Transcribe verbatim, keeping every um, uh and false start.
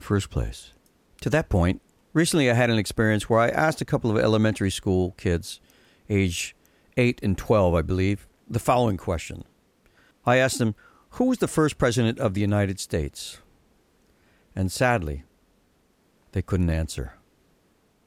first place. To that point, recently I had an experience where I asked a couple of elementary school kids, age eight and twelve, I believe, the following question. I asked them, who was the first president of the United States? And sadly, they couldn't answer.